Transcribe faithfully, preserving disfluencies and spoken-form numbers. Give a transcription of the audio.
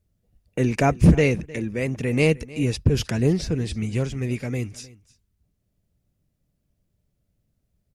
El cap fred, el ventre net i els peus calents són els millors medicaments.